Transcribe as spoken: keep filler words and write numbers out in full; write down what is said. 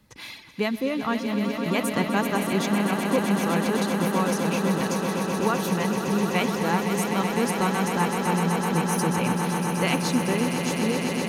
Wir empfehlen euch jetzt etwas, das ihr schnell noch gucken solltet, bevor es verschwindet. Watchmen, die Wächter, ist noch bis Donnerstag bei Netflix zu sehen. Der Actionfilm spielt